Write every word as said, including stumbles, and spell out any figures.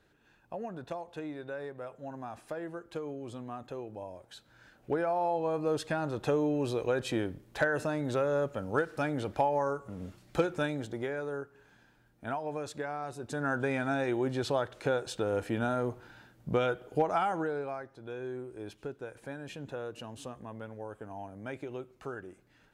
I wanted to talk to you today about one of my favorite tools in my toolbox. We all love those kinds of tools that let you tear things up and rip things apart and put things together. And all of us guys, it's in our D N A, we just like to cut stuff, you know. But what I really like to do is put that finishing touch on something I've been working on and make it look pretty.